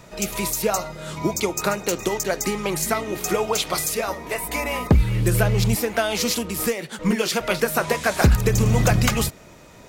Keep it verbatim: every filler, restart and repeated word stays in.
Artificial, o que eu canto é de outra dimensão, o flow é espacial. Let's get it. Dez anos nisso então é justo dizer, melhores rappers dessa década, dedo no gatilho.